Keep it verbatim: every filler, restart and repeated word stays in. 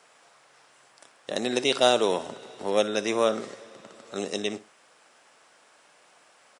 يعني الذي قالوه هو الذي هو